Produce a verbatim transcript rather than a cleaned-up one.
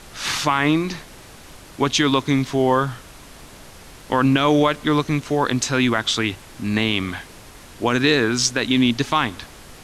find what you're looking for or know what you're looking for until you actually name what it is that you need to find.